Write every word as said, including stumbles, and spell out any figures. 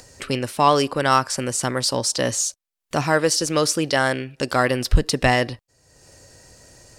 Between the fall equinox and the summer solstice, the harvest is mostly done, the gardens put to bed.